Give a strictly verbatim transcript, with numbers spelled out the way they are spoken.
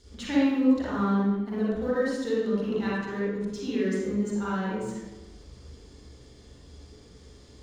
The train moved on, and the porter stood looking after it with tears in his eyes.